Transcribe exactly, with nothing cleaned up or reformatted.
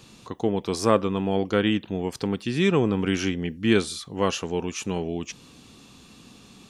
какому-то заданному алгоритму в автоматизированном режиме без вашего ручного учета,